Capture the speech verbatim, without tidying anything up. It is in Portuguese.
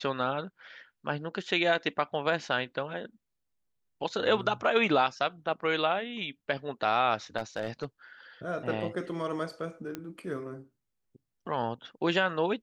apaixonado, mas nunca cheguei a tipo a conversar. Então é, posso, eu dá Hum. pra eu ir lá, sabe? Dá pra eu ir lá e perguntar se dá certo. É, até É, porque tu mora mais perto dele do que eu, né? pronto. Hoje à noite